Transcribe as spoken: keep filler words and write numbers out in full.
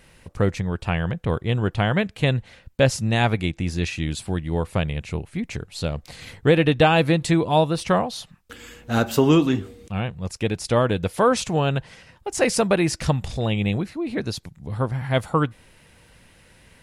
approaching retirement or in retirement can best navigate these issues for your financial future. So, ready to dive into all of this, Charles? Absolutely. All right, let's get it started. The first one, let's say somebody's complaining. We, we hear this, have heard